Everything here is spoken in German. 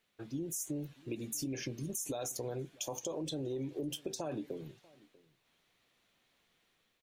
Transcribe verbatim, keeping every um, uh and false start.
Diensten, medizinischen Dienstleistungen, Tochterunternehmen und Beteiligungen.